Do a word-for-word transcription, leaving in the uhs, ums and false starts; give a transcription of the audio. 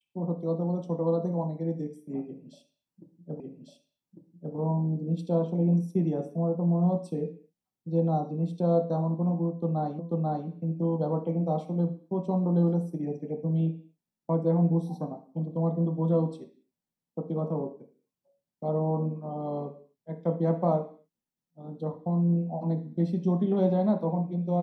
এবং সত্যি কথা বলতে ছোটবেলা থেকে অনেকেরই দেখছি এই জিনিস এবং জিনিসটা আসলে কিন্তু সিরিয়াস। তোমার তো মনে হচ্ছে যে না জিনিসটা তেমন কোনো গুরুত্ব নাই তো নাই, কিন্তু ব্যাপারটা কিন্তু আসলে প্রচন্ড লেভেলের সিরিয়াস, যেটা তুমি হয়তো এখন বুঝতেছো না, কিন্তু তোমার কিন্তু বোঝা উচিত সত্যি কথা বলতে। কারণ আহ, একটা ব্যাপার আহ, যখন অনেক বেশি জটিল হয়ে যায় না, তখন কিন্তু